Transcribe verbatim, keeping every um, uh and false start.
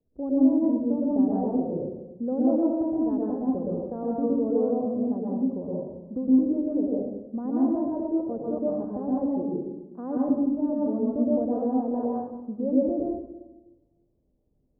ᱯᱩᱱᱭᱟ ᱫᱤᱥᱚᱢ ᱫᱟᱨᱟᱭᱛᱮ ᱞᱚᱞᱚ ᱜᱟᱛᱟᱠ ᱫᱚ ᱠᱟᱹᱣᱰᱤ ᱜᱚᱲᱚ ᱮᱢ ᱞᱟᱹᱜᱤᱫ ᱠᱚ ᱫᱩᱥᱤ ᱞᱮᱱᱛᱮ ᱢᱟᱱᱟᱵᱟᱪᱩ ᱚᱪᱚᱜ ᱦᱟᱛᱟᱣ ᱞᱟᱹᱜᱤᱫ ᱟᱨ ᱵᱷᱤᱥᱟ ᱵᱚᱱᱫᱚ ᱠᱚᱨᱟᱣ ᱥᱟᱞᱟᱜ ᱜᱮᱞᱯᱮ